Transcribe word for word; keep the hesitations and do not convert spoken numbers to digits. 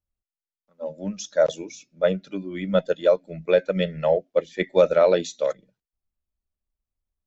En alguns casos, va introduir material completament nou per fer quadrar la història.